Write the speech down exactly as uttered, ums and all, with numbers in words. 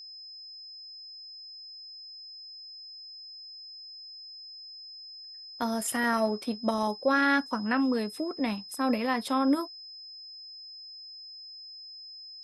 Ờ, xào thịt bò qua khoảng năm mười phút này, sau đấy là cho nước